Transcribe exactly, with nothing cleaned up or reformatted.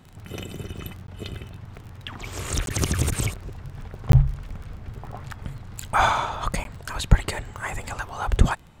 Oh, okay, that was pretty good. I think I leveled up twice.